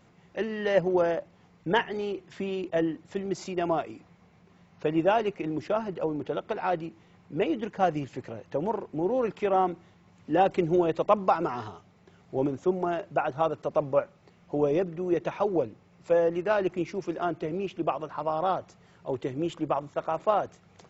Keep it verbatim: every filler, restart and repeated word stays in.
اللي هو معني في الفيلم السينمائي، فلذلك المشاهد أو المتلقي العادي ما يدرك هذه الفكرة، تمر مرور الكرام لكن هو يتطبع معها، ومن ثم بعد هذا التطبع هو يبدو يتحول. فلذلك نشوف الآن تهميش لبعض الحضارات أو تهميش لبعض الثقافات